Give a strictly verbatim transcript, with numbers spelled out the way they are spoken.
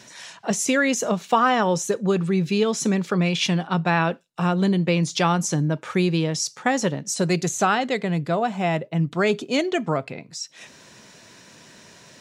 a series of files that would reveal some information about uh, Lyndon Baines Johnson, the previous president. So they decide they're going to go ahead and break into Brookings.